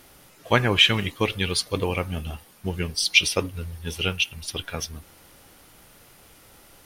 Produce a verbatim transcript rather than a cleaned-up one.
Kłaniał się i kornie rozkładał ramiona, mówiąc z przesadnym, niezręcznym sarkazmem.